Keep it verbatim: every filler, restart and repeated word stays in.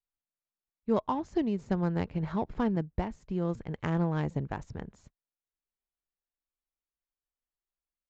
You'll also need someone that can help find the best deals and analyze investments.